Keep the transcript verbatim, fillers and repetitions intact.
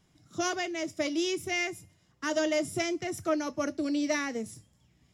jóvenes felices, adolescentes con oportunidades.